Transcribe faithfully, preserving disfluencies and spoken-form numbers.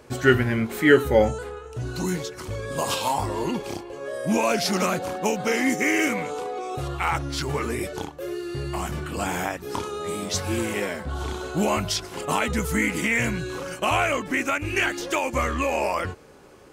has driven him fearful. Prince Laharl? Why should I obey him? Actually, I'm glad he's here. Once I defeat him, I'll be the next overlord!